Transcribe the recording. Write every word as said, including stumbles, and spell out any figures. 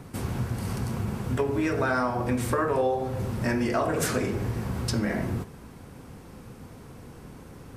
but we allow infertile and the elderly to marry.